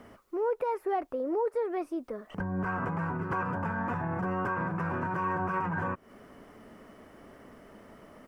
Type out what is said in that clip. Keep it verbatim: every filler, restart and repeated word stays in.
Mucha suerte y muchos besitos.